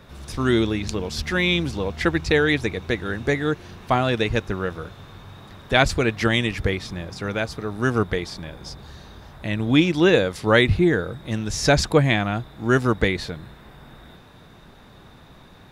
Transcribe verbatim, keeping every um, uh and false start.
through these little streams, little tributaries. They get bigger and bigger. Finally, they hit the river. That's what a drainage basin is, or that's what a river basin is. And we live right here in the Susquehanna River Basin.